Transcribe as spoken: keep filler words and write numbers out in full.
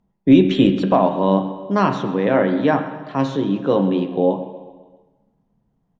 与匹兹堡和纳什维尔一样，它是一个美国。